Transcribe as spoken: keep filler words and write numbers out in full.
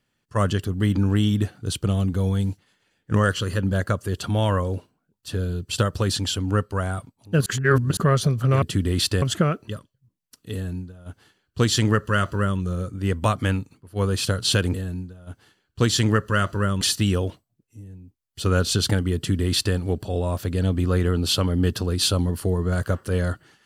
project with Read and Read that's been ongoing. And we're actually heading back up there tomorrow to start placing some riprap. That's near crossing the Penobscot. Two-day stint. Scott. Yep. And uh, placing riprap around the, the abutment before they start setting, and uh, placing riprap around steel. And so that's just going to be a two-day stint. We'll pull off again. It'll be later in the summer, mid to late summer, before we're back up there.